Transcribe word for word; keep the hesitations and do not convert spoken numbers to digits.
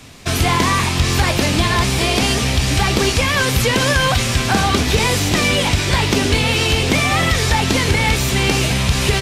Fight for nothing like we used to. Oh, kiss me like you mean it, like you miss me.